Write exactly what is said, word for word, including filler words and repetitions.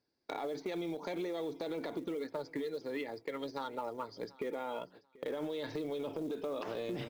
A ver si a mi mujer le iba a gustar el capítulo que estaba escribiendo ese día. Es que no pensaba nada más. Es que era, era muy así, muy inocente todo. Eh,